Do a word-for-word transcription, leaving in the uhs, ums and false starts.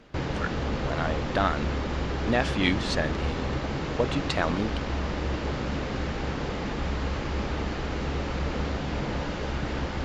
For when I had done, "Nephew," said he, "what you tell me